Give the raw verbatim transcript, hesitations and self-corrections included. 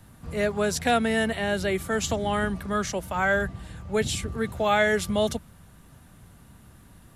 It was come in as a first alarm commercial fire, which requires multiple